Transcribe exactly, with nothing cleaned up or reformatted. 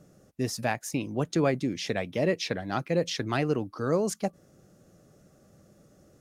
this vaccine. What do I do? Should I get it? Should I not get it? Should my little girls get